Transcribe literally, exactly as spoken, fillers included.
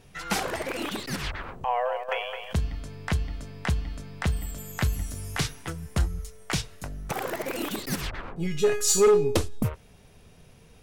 New Jack Swing.